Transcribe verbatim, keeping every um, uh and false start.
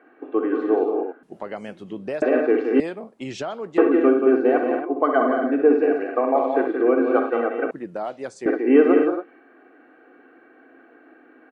autorizou o pagamento do décimo terceiro e já no dia dezoito de dezembro o pagamento de dezembro. Então, nossos servidores já têm a tranquilidade e a certeza